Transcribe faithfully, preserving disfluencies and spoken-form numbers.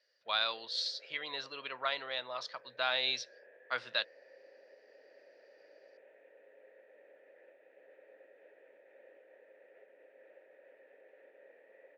Wales, hearing there's a little bit of rain around the last couple of days. Hopefully that